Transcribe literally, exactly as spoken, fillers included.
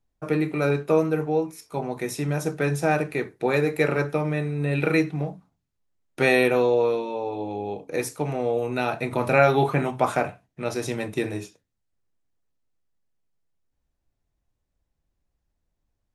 película de Thunderbolts como que sí me hace pensar que puede que retomen el ritmo, pero es como una encontrar aguja en un pajar. No sé si me entiendes.